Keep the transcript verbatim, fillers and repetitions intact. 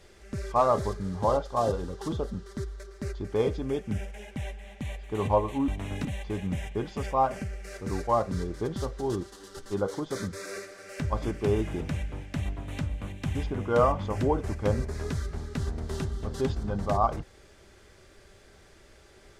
træder på den højre streg eller krydser den, tilbage til midten, skal du hoppe ud til den venstre streg, så du rører den med venstre fod, eller krydser den, og tilbage igen. Det skal du gøre så hurtigt du kan, og testen den varer i